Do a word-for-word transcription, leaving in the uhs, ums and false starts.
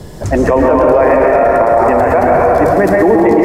encounter हुआ है, इसमें दो